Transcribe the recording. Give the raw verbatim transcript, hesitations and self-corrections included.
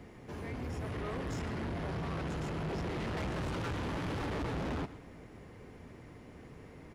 Venice Approach o no,